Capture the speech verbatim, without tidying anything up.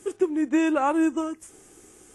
قلت من ايديه العريضات.